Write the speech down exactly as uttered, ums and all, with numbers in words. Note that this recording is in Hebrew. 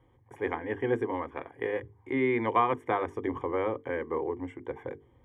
סליחה, אני אתחיל לסיפור מההתחלה. היא נורא רצתה לעשות עם חבר בהורות משותפת.